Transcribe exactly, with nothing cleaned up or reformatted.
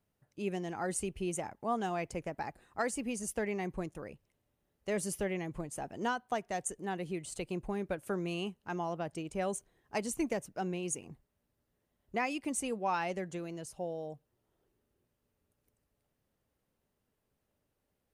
even than R C P's at. Well, no, I take that back. R C P's is thirty-nine point three. Theirs is thirty-nine point seven. Not like that's not a huge sticking point, but for me, I'm all about details. I just think that's amazing. Now you can see why they're doing this whole